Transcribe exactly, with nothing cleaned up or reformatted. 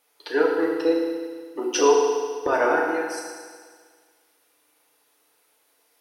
Posteriormente luchó para varias